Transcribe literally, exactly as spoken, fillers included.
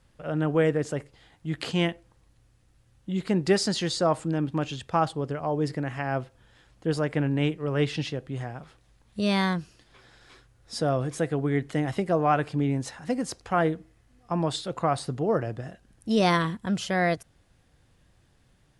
in a way that's like you can't, you can distance yourself from them as much as possible, but they're always going to have, there's like an innate relationship you have. Yeah. So it's like a weird thing. I think a lot of comedians, I think it's probably almost across the board, I bet. Yeah, I'm sure it's